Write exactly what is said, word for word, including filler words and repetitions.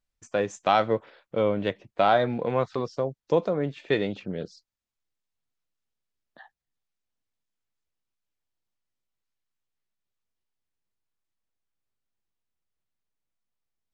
está estável, ah, onde é que está, é uma solução totalmente diferente mesmo.